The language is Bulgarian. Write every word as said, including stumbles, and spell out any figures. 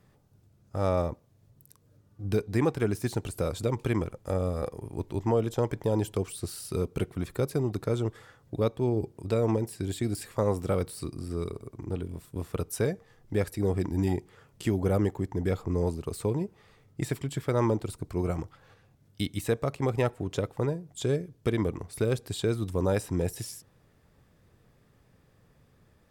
а, да, да имат реалистична представа. Ще дам пример. А, от, от моя личен опит няма нищо общо с а, преквалификация, но да кажем, когато в даден момент си реших да си хвана здравето за, за, нали, в, в ръце, бях стигнал едни килограми, които не бяха много здравословни и се включих в една менторска програма. И, и все пак имах някакво очакване, че примерно следващите шест до дванайсет месеца